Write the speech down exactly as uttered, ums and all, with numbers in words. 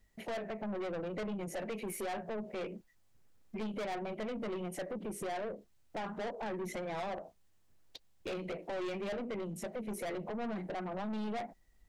fuerte cuando llegó la inteligencia artificial, porque literalmente la inteligencia artificial tapó al diseñador. Este, hoy en día la inteligencia artificial es como nuestra mano amiga